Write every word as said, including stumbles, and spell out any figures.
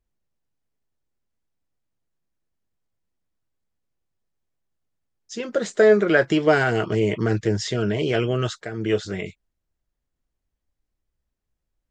Siempre está en relativa eh, mantención, ¿eh? Y algunos cambios de,